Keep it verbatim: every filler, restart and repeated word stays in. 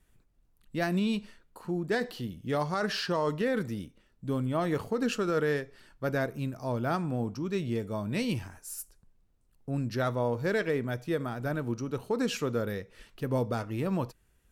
یعنی کودکی یا هر شاگردی دنیای خودشو داره و در این عالم موجود یگانه‌ای هست. اون جواهر قیمتی معدن وجود خودش رو داره که با بقیه مت...